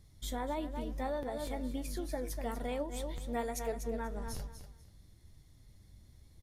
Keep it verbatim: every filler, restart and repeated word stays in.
Arrebossada i pintada deixant vistos els carreus de les cantonades.